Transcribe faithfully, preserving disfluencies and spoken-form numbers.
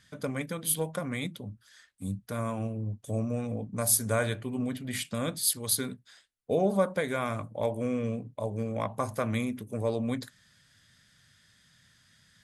também tem o deslocamento. Então, como na cidade é tudo muito distante, se você ou vai pegar algum, algum apartamento com valor muito